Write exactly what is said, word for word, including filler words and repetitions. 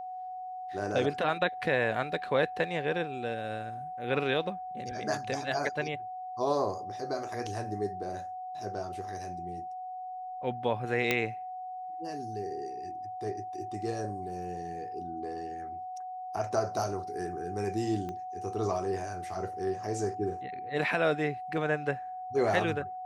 لا لا طيب لا. انت عندك عندك هوايات تانية غير ال غير الرياضة، يعني بحب م- بتعمل بحب اي حاجة تانية؟ اه بحب اعمل حاجات الهاند ميد بقى، بحب اعمل شويه حاجات هاند ميد. اوبا، زي ايه؟ لا ال- الت- الت- التيجان، آه، ال- عارف بتاع بتاع المناديل تطرز عليها، مش عارف ايه، حاجه زي كده. ايه الحلاوة دي، الجمدان ده؟ ايوه يا حلو عم. ده.